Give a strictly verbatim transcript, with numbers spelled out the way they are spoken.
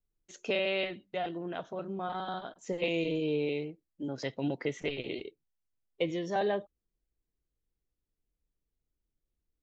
es que de alguna forma se, no sé, como que se, ellos hablan